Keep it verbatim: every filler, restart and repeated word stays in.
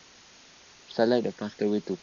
select the faster way to